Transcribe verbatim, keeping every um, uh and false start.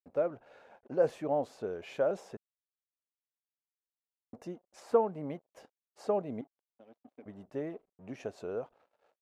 L'assurance chasse est sans limite, sans limite, la responsabilité du chasseur